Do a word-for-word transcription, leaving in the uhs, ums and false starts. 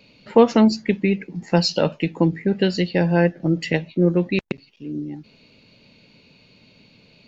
Forschungsgebiet umfasst auch die Computersicherheit und Technologie-Richtlinie.